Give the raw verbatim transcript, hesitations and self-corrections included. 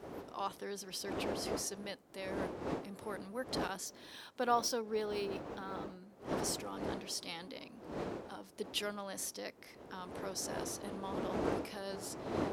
authors, researchers who submit their important work to us, but also really um, have a strong understanding of the journalistic um, process and model, because